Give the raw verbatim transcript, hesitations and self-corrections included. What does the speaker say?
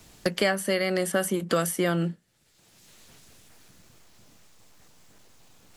qué hacer en esa situación.